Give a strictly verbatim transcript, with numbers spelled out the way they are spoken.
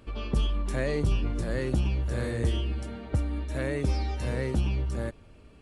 Hey, hey, hey, hey, hey, hey.